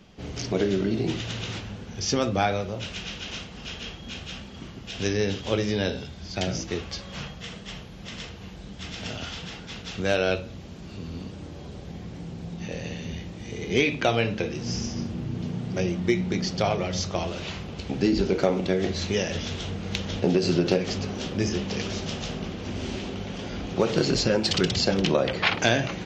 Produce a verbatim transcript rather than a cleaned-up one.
What are you reading? Srimad Bhagavatam. This is original Sanskrit. Uh, there are um, uh, eight commentaries by big, big stalwart scholars. These are the commentaries? Yes. And this is the text? This is the text. What does the Sanskrit sound like? Eh?